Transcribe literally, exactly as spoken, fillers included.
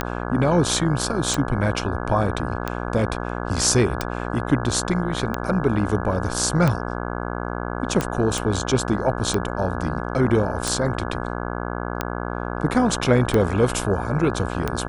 He now assumed so supernatural a piety that, he said, he could distinguish an unbeliever by the smell, which of course was just the opposite of the odour of sanctity. The Counts claimed to have lived for hundreds of years